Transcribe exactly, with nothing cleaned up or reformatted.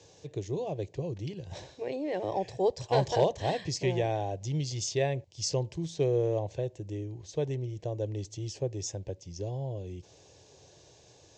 quelques jours avec toi, Odile. Oui, euh, entre autres. Entre autres, hein, puisqu'il y a dix musiciens qui sont tous, euh, en fait, des, soit des militants d'Amnesty, soit des sympathisants. Et